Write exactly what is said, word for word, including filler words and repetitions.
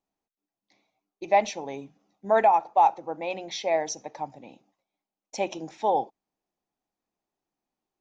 Eventually, Murdoch bought the remaining shares of the company, taking full